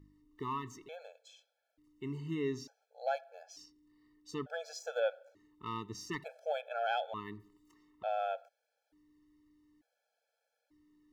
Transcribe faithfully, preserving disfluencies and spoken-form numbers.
God's image in His likeness. So it brings us to the uh, the second point in our outline. Uh,